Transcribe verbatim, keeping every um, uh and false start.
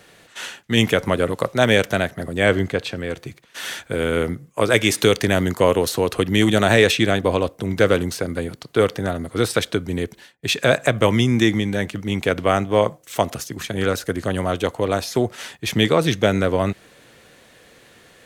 Minket, magyarokat nem értenek, meg a nyelvünket sem értik. Az egész történelmünk arról szólt, hogy mi ugyan a helyes irányba haladtunk, de velünk szemben jött a történelem, meg az összes többi nép, és ebbe a mindig mindenki minket bántva fantasztikusan illeszkedik a nyomásgyakorlás szó, és még az is benne van,